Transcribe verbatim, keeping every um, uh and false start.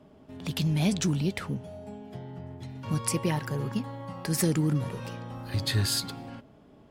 लेकिन मैं जूलियट हूँ। मुझसे प्यार करोगे तो जरूर मरोगे। I just